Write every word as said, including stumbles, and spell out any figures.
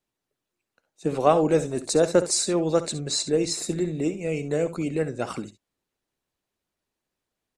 Tebɣa ula d nettat ad tessiweḍ ad temmeslay s tlelli ayen akk yellan daxel-i.